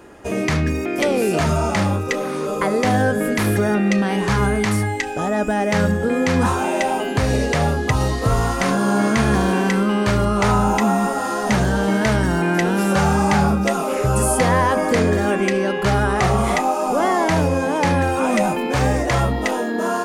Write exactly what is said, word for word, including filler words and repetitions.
Hey, I love you from my heart. Bada bada boo. I have made up my mind. To serve the Lord your God.